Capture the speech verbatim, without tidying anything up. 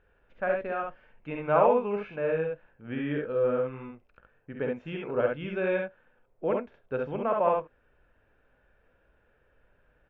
her genauso schnell wie, ähm, wie Benzin oder Diesel. Und das wunderbar